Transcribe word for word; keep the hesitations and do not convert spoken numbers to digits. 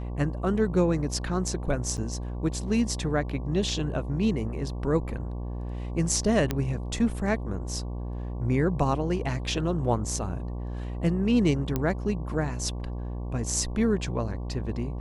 and undergoing its consequences, which leads to recognition of meaning, is broken. Instead, we have two fragments, mere bodily action on one side, and meaning directly grasped by spiritual activity